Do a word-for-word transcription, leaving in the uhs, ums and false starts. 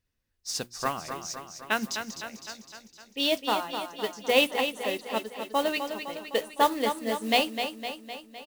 Surprise Antidote. Be advised that today's episode covers the following topics that some listeners may